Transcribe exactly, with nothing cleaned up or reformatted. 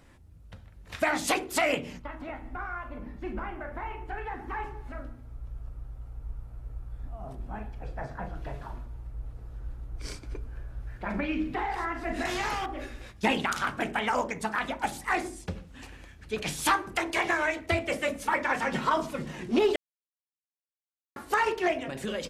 Verschickt sie! Das hier ist Wagen! Sie mein Befehl zu widersetzen! So weit ist das also gekommen. Das Militär hat mich belogen! Jeder hat mich belogen, sogar die S S! Die gesamte Generalität ist nichts weiter als ein Haufen nieder... Feiglinge! Mein Führer, ich...